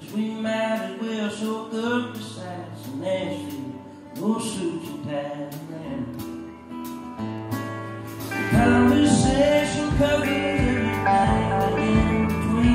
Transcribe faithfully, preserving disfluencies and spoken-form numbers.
We might as well soak up the sights in Nashville, no suits and ties man. Conversation covers everything.